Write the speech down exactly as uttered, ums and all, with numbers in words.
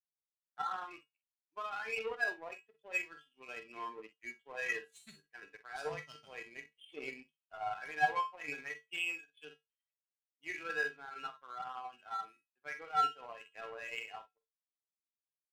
Um, well, I mean, what I like to play versus what I normally do play is, is kind of different. I like to play mixed games. Uh, I mean, I love playing the mixed games. It's just usually there's not enough around. Um, if I go down to like L A, I'll